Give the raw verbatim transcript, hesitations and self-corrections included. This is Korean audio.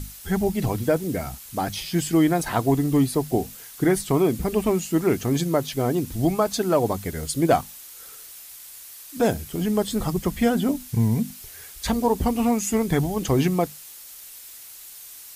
회복이 더디다든가 마취 실수로 인한 사고 등도 있었고 그래서 저는 편도선 수술을 전신 마취가 아닌 부분 마취를 하고 받게 되었습니다. 네, 전신 마취는 가급적 피하죠. 음. 참고로 편도선 수술은 대부분 전신 마